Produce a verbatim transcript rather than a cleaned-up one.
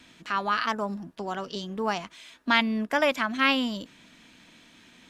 ภาวะอารมณ์ของตัวเราเองด้วยอะมันก็เลยทำให้